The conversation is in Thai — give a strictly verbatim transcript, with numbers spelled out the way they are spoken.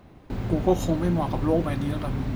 กูก็คงไม่เหมาะกับโลกใบนี้แล้วล่ะมึง